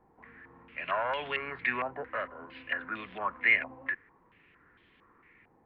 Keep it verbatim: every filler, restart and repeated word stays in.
And always do unto others as we would want them to.